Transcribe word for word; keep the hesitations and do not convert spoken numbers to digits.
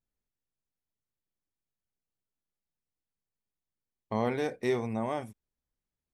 Olha, eu não a vi.